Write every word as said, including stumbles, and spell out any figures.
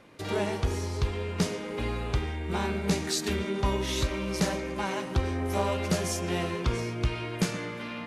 Breath, my mixed emotions at my thoughtlessness.